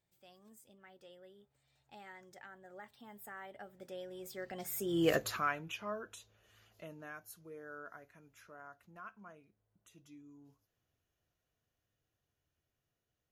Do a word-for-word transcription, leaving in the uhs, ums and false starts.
things in my daily, and on the left-hand side of the dailies, you're going to see a time chart, and that's where I kind of track not my to-do